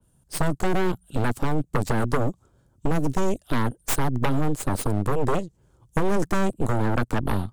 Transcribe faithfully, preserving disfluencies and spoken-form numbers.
ᱥᱚᱨᱠᱟᱨᱟᱜ ᱞᱟᱯᱷᱟᱝ ᱯᱨᱚᱪᱟᱨ ᱫᱚ ᱢᱟᱜᱫᱷᱤ ᱟᱨ ᱥᱟᱛᱵᱟᱦᱚᱱ ᱥᱟᱥᱚᱱ ᱵᱚᱱᱫᱮᱡ ᱚᱢᱚᱞᱛᱮ ᱜᱚᱲᱟᱣ ᱨᱟᱠᱟᱵᱼᱟ᱾